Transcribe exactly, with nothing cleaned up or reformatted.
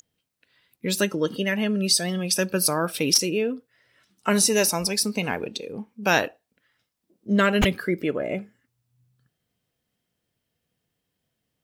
You're just like looking at him and he suddenly makes that bizarre face at you. Honestly, that sounds like something I would do, but not in a creepy way.